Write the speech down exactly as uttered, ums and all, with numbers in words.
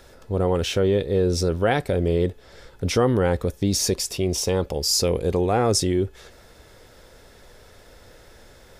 what I want to show you is a rack I made, a drum rack with these sixteen samples. So it allows you